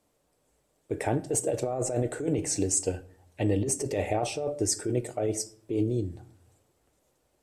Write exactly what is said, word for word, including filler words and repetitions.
Bekannt ist etwa seine Königsliste, eine Liste der Herrscher des Königreichs Benin.